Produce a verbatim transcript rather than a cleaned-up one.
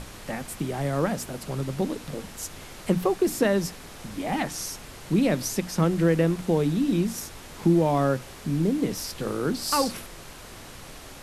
That's the I R S. That's one of the bullet points. And Focus says, yes, we have six hundred employees who are ministers. Oh.